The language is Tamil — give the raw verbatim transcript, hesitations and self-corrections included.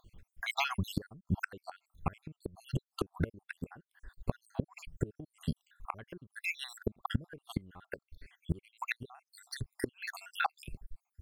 அடல்